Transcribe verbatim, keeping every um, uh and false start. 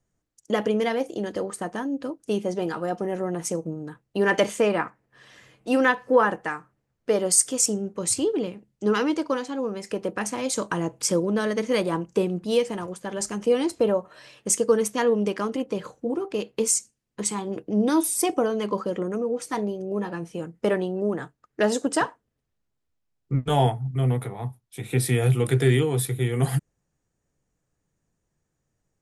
la primera vez y no te gusta tanto y dices, venga, voy a ponerlo una segunda y una tercera y una cuarta. Pero es que es imposible. Normalmente con los álbumes que te pasa eso, a la segunda o la tercera ya te empiezan a gustar las canciones, pero es que con este álbum de country te juro que es, o sea, n- no sé por dónde cogerlo, no me gusta ninguna canción, pero ninguna. ¿Lo has escuchado? No, no, no, que va. Si es que sí, es lo que te digo, si es que yo no,